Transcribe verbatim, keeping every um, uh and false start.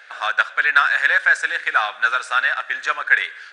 ها د خپل نااهله فیصله خلاف نظرثانه اپیل جمع کړي